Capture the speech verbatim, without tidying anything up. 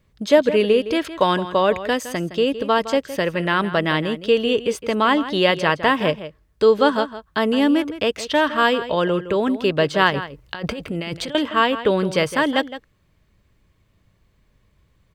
जब relative concord का संकेतवाचक सर्वनाम बनाने के लिए इस्तेमाल किया जाता है, तो वह अनियमित एक्स्ट्रा हाई ऑलो टोन के बजाय अधिक नेचुरल हाई टोन जैसा लगता है।